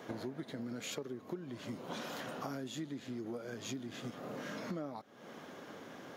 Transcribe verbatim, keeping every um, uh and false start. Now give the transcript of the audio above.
أعوذ بك من الشر كله عاجله وآجله ما